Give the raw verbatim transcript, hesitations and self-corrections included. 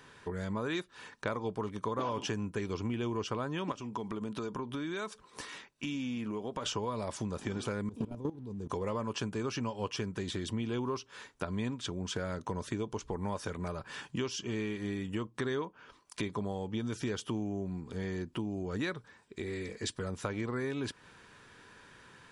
Comunidad de Madrid, cargo por el que cobraba ochenta y dos mil euros al año, más un complemento de productividad, y luego pasó a la fundación esta de mencionado, donde cobraban ochenta y dos, sino ochenta y seis mil euros, también, según se ha conocido, pues por no hacer nada. Yo, eh, yo creo que, como bien decías tú, eh, tú ayer, eh, Esperanza Aguirre, les